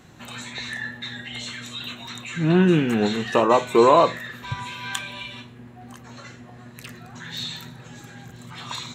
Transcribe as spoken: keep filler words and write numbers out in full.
Hmm, sarap-sarap.